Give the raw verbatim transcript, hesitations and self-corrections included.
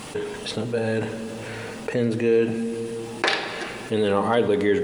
It's not bad. Pin's good. And then our idler gears